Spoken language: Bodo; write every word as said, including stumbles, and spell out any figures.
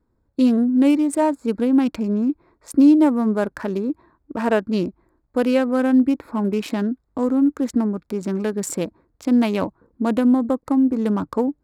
इं नैरोजा जिब्रै मायथाइनि स्नि नबेम्बर खालि भारतनि पर्यावरणबिद फाउन्डेशन अरुण कृष्णमूर्तिजों लोगोसे चेन्नाईआव मदमबक्कम बिलोमाखौ